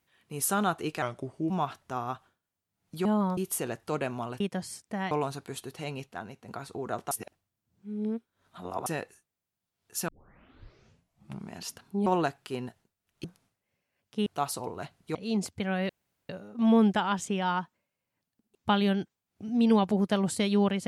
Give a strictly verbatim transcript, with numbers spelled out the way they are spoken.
niin sanat ikään kuin humahtaa jo Joo. itselle todemmalle, Kiitos, tää... jolloin sä pystyt hengittämään niiden kanssa uudelta. Mm. Se, se on mun mielestä Joo. jollekin Ki- tasolle. Jo. Inspiroi monta asiaa. Paljon minua puhutellut se juuri se